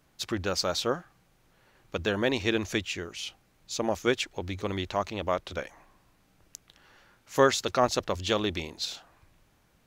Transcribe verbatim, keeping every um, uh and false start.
its predecessor, but there are many hidden features, some of which we'll be going to be talking about today. First, the concept of jelly beans.